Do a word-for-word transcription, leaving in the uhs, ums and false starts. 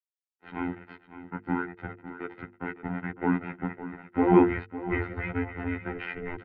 Well, he's, he's leaving, he's leaving shit.